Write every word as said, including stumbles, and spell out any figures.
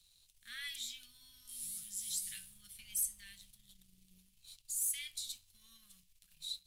Ai, de ouros, estragou a felicidade dos dois. Sete de copas,